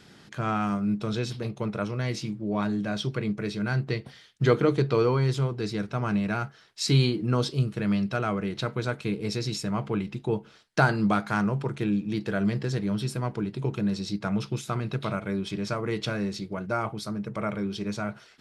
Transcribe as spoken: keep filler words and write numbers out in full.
Entonces encontrás una desigualdad súper impresionante. Yo creo que todo eso, de cierta manera, sí nos incrementa la brecha, pues a que ese sistema político tan bacano, porque literalmente sería un sistema político que necesitamos justamente para reducir esa brecha de desigualdad, justamente para reducir esa